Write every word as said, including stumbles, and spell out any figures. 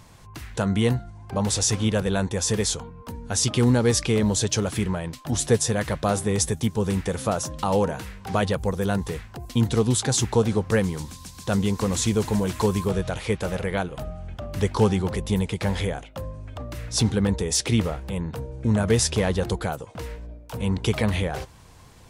También, vamos a seguir adelante a hacer eso. Así que una vez que hemos hecho la firma en usted será capaz de este tipo de interfaz, ahora, vaya por delante, introduzca su código premium, también conocido como el código de tarjeta de regalo, de código que tiene que canjear. Simplemente escriba en, una vez que haya tocado, en qué canjear.